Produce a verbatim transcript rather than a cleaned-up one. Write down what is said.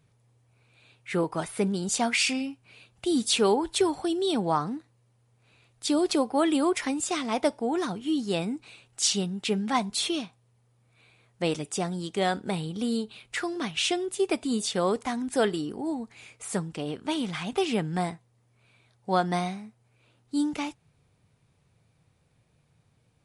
如果森林消失，地球就会灭亡。九九国流传下来的古老寓言千真万确。为了将一个美丽、充满生机的地球当作礼物送给未来的人们，我们应该